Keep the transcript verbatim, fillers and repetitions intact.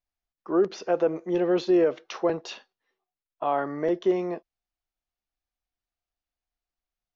Groups at the University of Twente are making